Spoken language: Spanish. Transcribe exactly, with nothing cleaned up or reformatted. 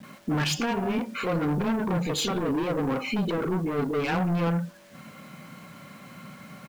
Más tarde fue nombrado confesor de Diego Morcillo Rubio de Auñón.